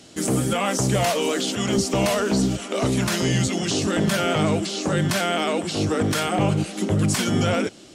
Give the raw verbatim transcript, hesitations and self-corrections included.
The night sky like shooting stars. I can really use a wish right now, wish right now, wish right now. Can we pretend that